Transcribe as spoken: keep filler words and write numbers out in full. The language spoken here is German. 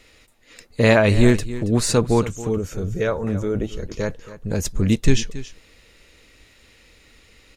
Er erhielt Berufsverbot, wurde für wehrunwürdig erklärt und als politisch